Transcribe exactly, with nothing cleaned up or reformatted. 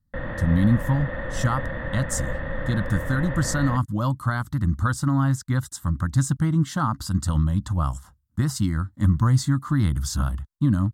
to meaningful, shop Etsy. Get up to thirty percent off well-crafted and personalized gifts from participating shops until May twelfth. This year, embrace your creative side. You know,